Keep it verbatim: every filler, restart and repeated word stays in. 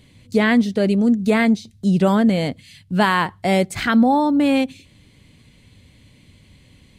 گنج داریم، اون گنج ایرانه و تمام